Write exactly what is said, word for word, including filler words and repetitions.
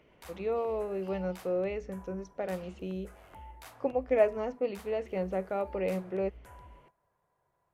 murió y bueno, todo eso. Entonces para mí sí, como que las nuevas películas que han sacado, por ejemplo,